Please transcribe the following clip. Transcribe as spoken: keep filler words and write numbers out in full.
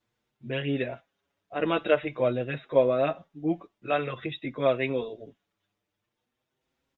Begira, arma-trafikoa legezkoa bada, guk lan logistikoa egingo dugu.